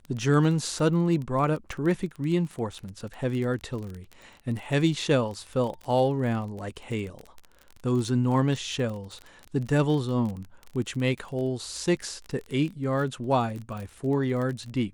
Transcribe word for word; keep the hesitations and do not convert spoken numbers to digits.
The Germans suddenly brought up terrific reinforcements of heavy artillery, and heavy shells fell all round like hail. Those enormous shells, the devil's own, which make holes six to eight yards wide by four yards deep,